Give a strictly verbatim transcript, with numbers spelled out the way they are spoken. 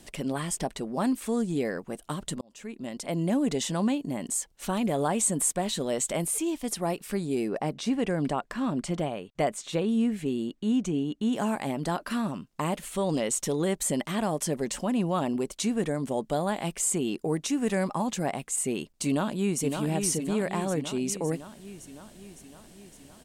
can last up to one full year with optimal treatment and no additional maintenance. Find a licensed specialist and see if it's right for you at Juvederm dot com today. That's J U V E D E R M dot com. Add fullness to lips in adults over twenty-one with Juvederm Volbella X C or Juvederm Ultra X C. Do not use if you have severe allergies or...